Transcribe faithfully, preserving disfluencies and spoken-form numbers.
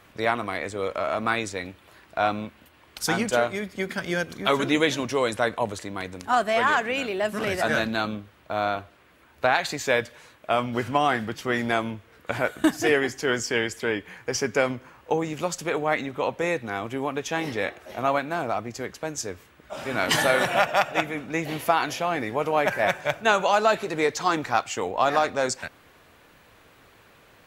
The animators were uh, amazing. Um, so and, you, uh, you, you, you had... You oh, with the original drawings, they obviously made them. Oh, they are really yeah. lovely. Right. And yeah. then um, uh, they actually said, um, with mine, between um, uh, Series two and Series three, they said, um, oh, you've lost a bit of weight and you've got a beard now, do you want to change it? And I went, no, that'd be too expensive. You know, so leave him, leave him fat and shiny, what do I care? No, but I like it to be a time capsule. I like those...